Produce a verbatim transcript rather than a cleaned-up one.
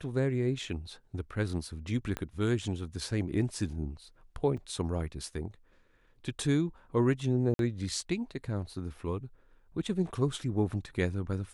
subtle variations, the presence of duplicate versions of the same incidents, point, some writers think, to two originally distinct accounts of the flood, which have been closely woven together by the